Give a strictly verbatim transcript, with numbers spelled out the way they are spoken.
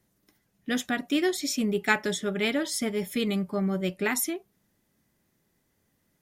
Los partidos y sindicatos obreros se definen como de clase.